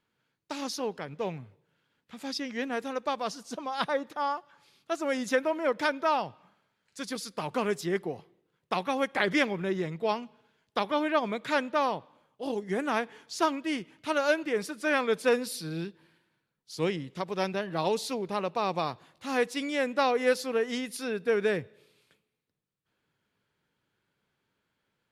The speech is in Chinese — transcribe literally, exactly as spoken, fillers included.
大受感动。他发现原来他的爸爸是这么爱他，他怎么以前都没有看到？这就是祷告的结果。祷告会改变我们的眼光，祷告会让我们看到，哦，原来上帝他的恩典是这样的真实。所以他不单单饶恕他的爸爸，他还经验到耶稣的医治，对不对？